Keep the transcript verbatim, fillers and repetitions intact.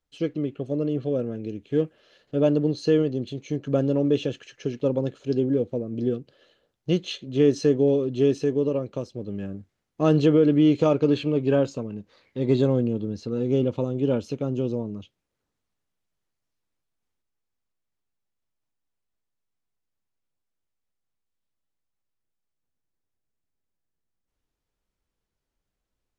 sürekli mikrofondan info vermen gerekiyor. Ve ben de bunu sevmediğim için, çünkü benden on beş yaş küçük çocuklar bana küfür edebiliyor falan, biliyorsun. Hiç C S G O C S G O'da rank kasmadım yani. Anca böyle bir iki arkadaşımla girersem, hani Egecan oynuyordu mesela. Ege ile falan girersek anca o zamanlar.